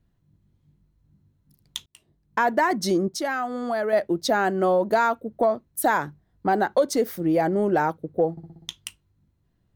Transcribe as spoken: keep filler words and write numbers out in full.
Ada ji ncheanwụ nwere ụcha anọ gaa akwụkwọ taa mana o chefuru ya n'ụlọ akwụkwọ.